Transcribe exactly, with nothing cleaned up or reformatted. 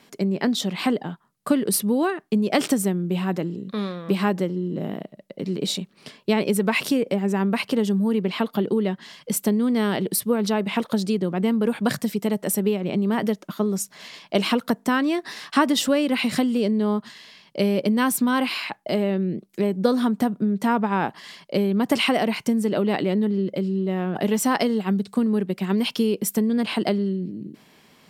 إني أنشر حلقة كل أسبوع إني ألتزم بهذا ال بهذا ال الإشي. يعني إذا بحكي إذا عم بحكي لجمهوري بالحلقة الأولى استنونا الأسبوع الجاي بحلقة جديدة، وبعدين بروح بختفي ثلاث أسابيع لأني ما قدرت أخلص الحلقة الثانية، هذا شوي رح يخلي إنه الناس ما رح تضلها متابعة متى الحلقة رح تنزل أو لا، لأنه الرسائل عم بتكون مربكة. عم نحكي استنونا الحلقة